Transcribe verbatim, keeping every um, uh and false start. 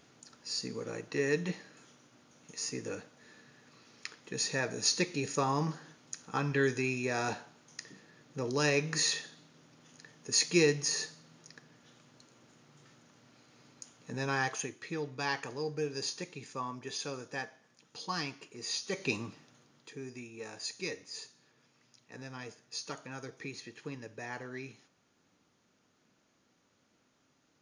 See what I did? You see the, just have the sticky foam under the uh, the legs, the skids, and then I actually peeled back a little bit of the sticky foam just so that that plank is sticking to the uh, skids. And then I stuck another piece between the battery